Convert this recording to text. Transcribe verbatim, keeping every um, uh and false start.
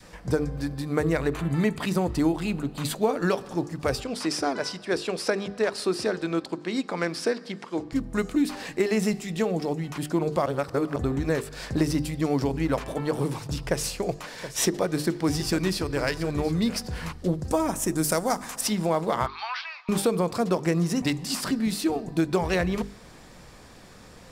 d'une manière la plus méprisante et horrible qui soit, leur préoccupation, c'est ça, la situation sanitaire, sociale de notre pays, quand même celle qui préoccupe le plus. Et les étudiants aujourd'hui, puisque l'on parle vers la hauteur de l'U N E F, les étudiants aujourd'hui, leur première revendication, c'est pas de se positionner sur des réunions non mixtes ou pas, c'est de savoir s'ils vont avoir à manger. Nous sommes en train d'organiser des distributions de denrées alimentaires.